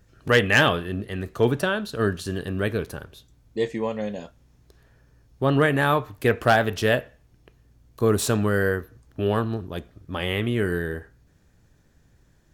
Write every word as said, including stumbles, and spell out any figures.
Right now, in, in the COVID times, or just in, in regular times? If you won right now. Won right now, get a private jet, go to somewhere warm like Miami or